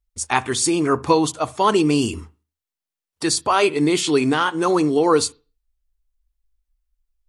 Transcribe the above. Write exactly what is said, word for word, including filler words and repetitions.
after seeing her post a funny meme. Despite initially not knowing Laura's